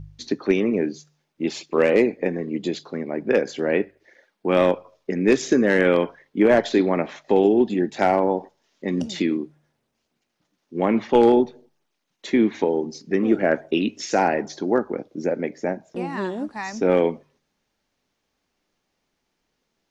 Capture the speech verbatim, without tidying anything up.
to cleaning is you spray and then you just clean like this, right? Well, in this scenario, you actually want to fold your towel into one fold, two folds, then you have eight sides to work with. Does that make sense? Yeah, okay. So